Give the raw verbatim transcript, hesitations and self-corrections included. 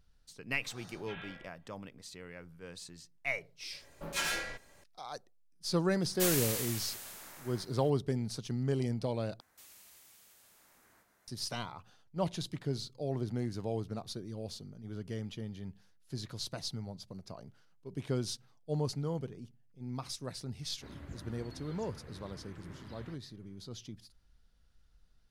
So next week it will be uh, Dominic Mysterio versus Edge. Uh, so Rey Mysterio is was has always been such a million dollar star, not just because all of his moves have always been absolutely awesome and he was a game-changing physical specimen once upon a time, but because almost nobody in mass wrestling history has been able to emote as well as he does, which is why W C W was so stupid.